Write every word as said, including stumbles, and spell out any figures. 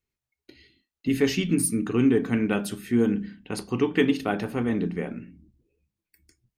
Die verschiedensten Gründe können dazu führen, dass Produkte nicht weiter verwendet werden.